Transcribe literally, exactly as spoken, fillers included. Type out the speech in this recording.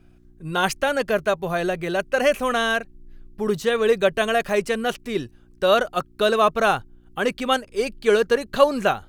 नाश्ता न करता पोहायला गेलात तर हेच होणार. पुढच्या वेळी गटांगळ्या खायच्या नसतील तर अक्कल वापरा आणि किमान एक केळं तरी खाऊन जा.